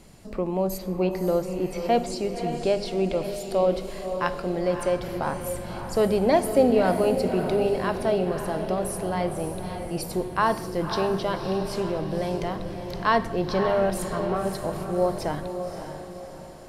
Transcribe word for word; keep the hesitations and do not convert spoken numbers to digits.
promotes weight loss. It helps you to get rid of stored accumulated fats. So the next thing you are going to be doing after you must have done slicing is to add the ginger into your blender. Add a generous amount of water.